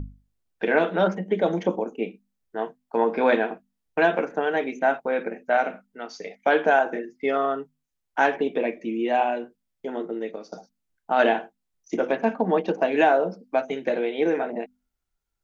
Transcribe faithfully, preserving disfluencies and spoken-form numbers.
pero no, no se explica mucho por qué, ¿no? Como que, bueno, una persona quizás puede prestar, no sé, falta de atención, alta hiperactividad y un montón de cosas. Ahora, si lo pensás como hechos aislados, vas a intervenir de manera